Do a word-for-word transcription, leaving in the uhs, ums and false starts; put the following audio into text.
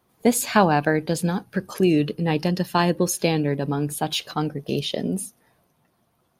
This, however, does not preclude an identifiable standard among such congregations.